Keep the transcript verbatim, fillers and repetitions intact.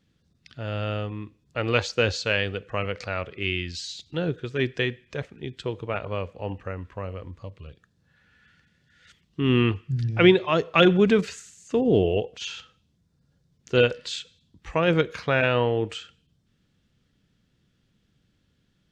Um, unless they're saying that private cloud is... No, because they, they definitely talk about above on-prem, private and public. Hmm. Yeah. I mean, I, I would have thought that private cloud